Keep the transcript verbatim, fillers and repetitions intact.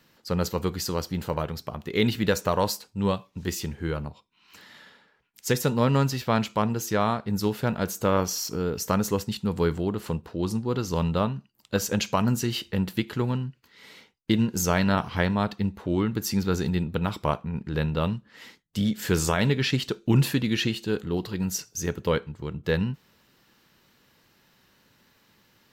sondern es war wirklich sowas wie ein Verwaltungsbeamter. Ähnlich wie der Starost, nur ein bisschen höher noch. sechzehnhundertneunundneunzig war ein spannendes Jahr, insofern, als das äh, Stanislaus nicht nur Woivode von Posen wurde, sondern es entspannen sich Entwicklungen in seiner Heimat in Polen beziehungsweise in den benachbarten Ländern, die für seine Geschichte und für die Geschichte Lothringens sehr bedeutend wurden. Denn